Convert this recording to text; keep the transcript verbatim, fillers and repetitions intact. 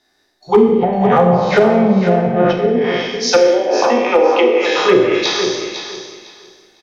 We can constrain your energy so that signals get split.